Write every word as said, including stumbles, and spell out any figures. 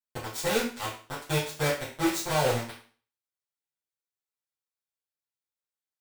Same? I expect a quick stone.